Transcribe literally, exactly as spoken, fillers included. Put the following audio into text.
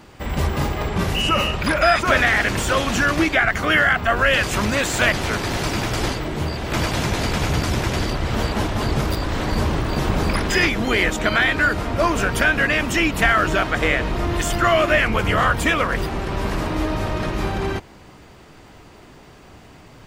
Up and at him, soldier! We gotta clear out the Reds from this sector. Gee whiz, Commander! Those are Tundra M G towers up ahead. Destroy them with your artillery.